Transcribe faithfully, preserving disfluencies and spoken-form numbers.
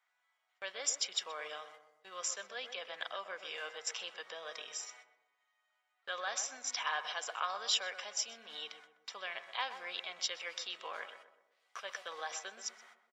For this tutorial, we will simply give an overview of its capabilities. The Lessons tab has all the shortcuts you need to learn every inch of your keyboard. Click the Lessons